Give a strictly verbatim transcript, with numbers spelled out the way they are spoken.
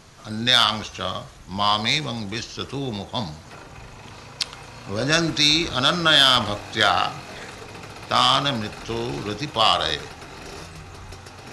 अन्यांश्च मामेवं विश्वतो मुखम भजन्ति अनन्या भक्त्या तान मृत्यु रतिपारये।